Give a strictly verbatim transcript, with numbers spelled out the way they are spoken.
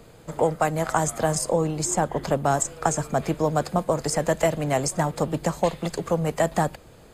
კომპანია ყაზტრანსოილის საკუთრებაა. ყაზახმა დიპლომატმა პორტისა და ტერმინალის ნავთობით და ხორბლით უფრო მეტად დატოვა.